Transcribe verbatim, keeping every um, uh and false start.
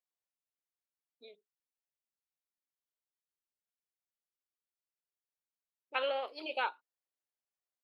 Iya. Kalau ini, Kak